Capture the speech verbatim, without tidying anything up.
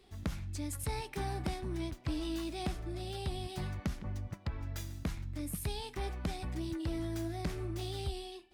Just cycle them repeatedly. The secret between you